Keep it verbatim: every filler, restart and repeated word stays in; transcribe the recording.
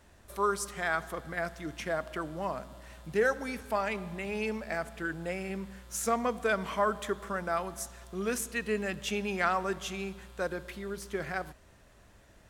First half of Matthew chapter one. There we find name after name, some of them hard to pronounce, listed in a genealogy that appears to have